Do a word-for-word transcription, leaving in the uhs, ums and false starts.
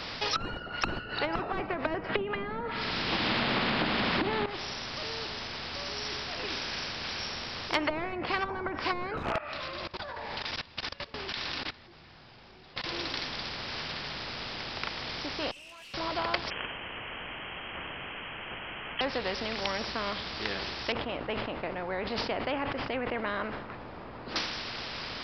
They look like they're both females. And they're in kennel number ten. You see any more small dogs? Those are those newborns, huh? Yeah. They can't, they can't go nowhere just yet. They have to stay with their mom.